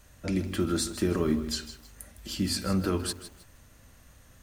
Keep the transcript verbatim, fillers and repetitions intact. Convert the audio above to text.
to the steroids. He's under